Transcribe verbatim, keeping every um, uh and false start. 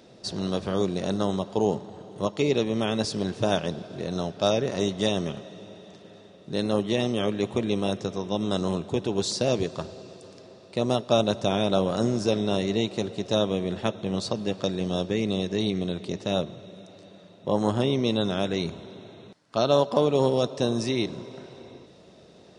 اسم المفعول لأنه مقرون، وقيل بمعنى اسم الفاعل لأنه قارئ أي جامع، لأنه جامع لكل ما تتضمنه الكتب السابقة، كما قال تعالى: وأنزلنا إليك الكتاب بالحق مصدقا لما بين يديه من الكتاب ومهيمنا عليه. قال: وقوله والتنزيل